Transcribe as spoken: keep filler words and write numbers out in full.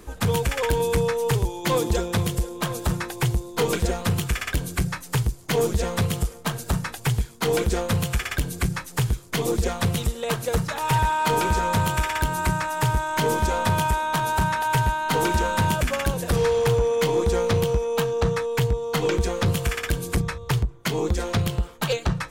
Oja, oja, oja, oja, oja, ilẹ̀kẹ̀já. Oja, oja, oja, oja, oja, oja.